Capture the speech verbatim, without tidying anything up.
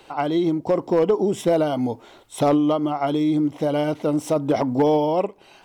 عليهم كركود سلامه سلم عليهم ثلاثا صدح قور